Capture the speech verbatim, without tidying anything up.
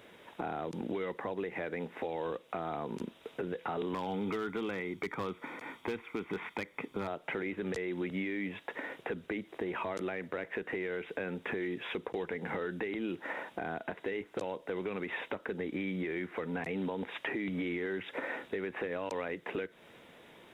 uh, we're probably heading for um, a longer delay, because this was the stick that Theresa May we used to beat the hardline Brexiteers into supporting her deal. Uh, if they thought they were going to be stuck in the E U for nine months, two years, they would say, all right, look,